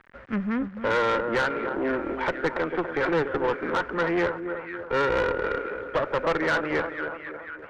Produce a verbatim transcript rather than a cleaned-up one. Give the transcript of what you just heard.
آه يعني حتى كان صدقي عليها سبوات المحكمة هي آه تعتبر يعني